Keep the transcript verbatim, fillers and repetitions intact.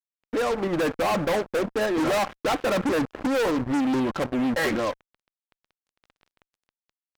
tell me that y'all don't think that? Y'all, y'all set up here and killed G. Lee a couple weeks hey. ago.